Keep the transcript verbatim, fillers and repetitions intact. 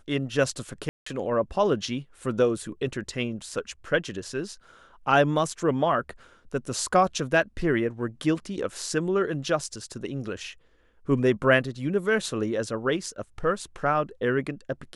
In justification or apology for those who entertained such prejudices, I must remark that the Scotch of that period were guilty of similar injustice to the English, whom they branded universally as a race of purse-proud, arrogant Epicureans.